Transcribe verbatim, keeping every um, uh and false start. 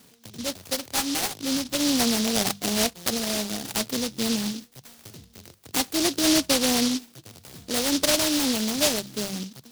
Dokter Kanda binibring naman nila. Evet, aquí lo tienen. Aquí lo tiene, joven. Luego entraron mañana, lo tienen.